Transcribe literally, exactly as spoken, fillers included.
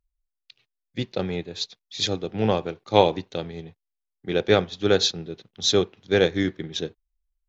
Vitamiinidest sisaldab muna veel K-vitamiini, mille peamised ülesanded on seotud vere hüübimise